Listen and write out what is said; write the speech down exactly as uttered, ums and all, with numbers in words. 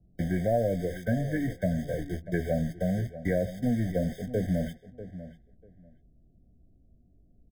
Bywała go wszędzie i sąda, gdyż bieżącą, jasno widzącą pewnością.